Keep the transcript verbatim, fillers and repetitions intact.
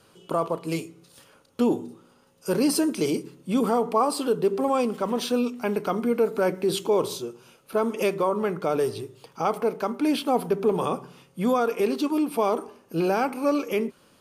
properly. two. Recently, you have passed a diploma in commercial and computer practice course from a government college. After completion of diploma, you are eligible for lateral entry